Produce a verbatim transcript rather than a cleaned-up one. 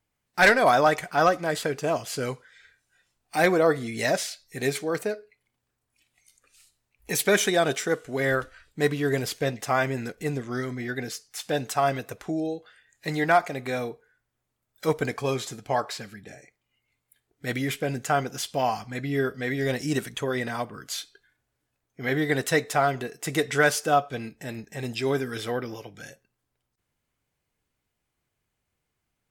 I don't know. I like I like nice hotels, so I would argue yes, it is worth it. Especially on a trip where maybe you're going to spend time in the in the room, or you're going to spend time at the pool, and you're not going to go open to close to the parks every day. Maybe you're spending time at the spa. Maybe you're maybe you're going to eat at Victoria and Albert's. Maybe you're going to take time to, to get dressed up and, and, and enjoy the resort a little bit.